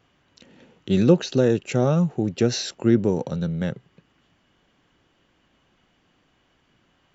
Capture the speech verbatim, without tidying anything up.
IT looks like A child who just scribbled on A map